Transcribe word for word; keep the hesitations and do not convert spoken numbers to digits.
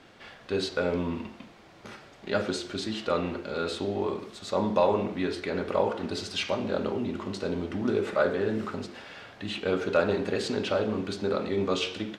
das ähm, ja, für, für sich dann äh, so zusammenbauen, wie es gerne braucht. Und das ist das Spannende an der Uni. Du kannst deine Module frei wählen, du kannst dich äh, für deine Interessen entscheiden und bist nicht an irgendwas strikt